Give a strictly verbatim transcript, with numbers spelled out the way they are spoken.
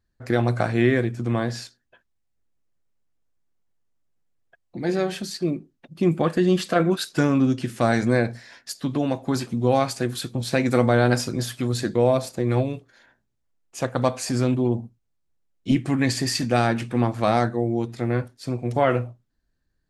criar uma carreira e tudo mais. Mas eu acho assim, o que importa é a gente estar gostando do que faz, né? Estudou uma coisa que gosta e você consegue trabalhar nessa, nisso que você gosta e não se acabar precisando ir por necessidade para uma vaga ou outra, né? Você não concorda?